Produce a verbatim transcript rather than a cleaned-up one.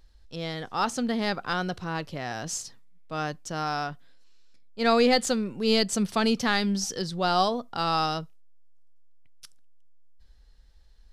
and awesome to have on the podcast. But, uh, you know, we had some, we had some funny times as well. Uh,